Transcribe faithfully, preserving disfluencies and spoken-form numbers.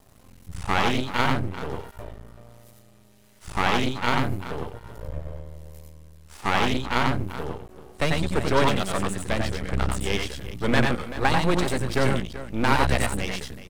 faiando, faiando, faiando. Thank you for joining us on this adventure in pronunciation. Remember, language is a journey, not a destination.